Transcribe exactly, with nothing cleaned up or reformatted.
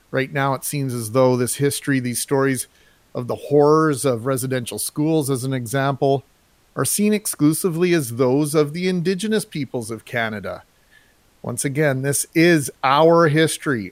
Right now, it seems as though this history, these stories of the horrors of residential schools, as an example, are seen exclusively as those of the Indigenous peoples of Canada. Once again, this is our history,